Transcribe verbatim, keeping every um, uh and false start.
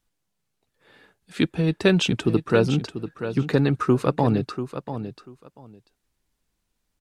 If you pay attention to the present, you can improve upon it.